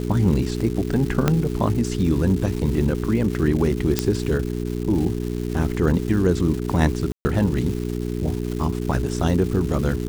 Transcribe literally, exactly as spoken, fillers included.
Finally, Stapleton turned upon his heel and beckoned in a peremptory way to his sister, who, after an irresolute glance at Sir Henry, walked off by the side of her brother.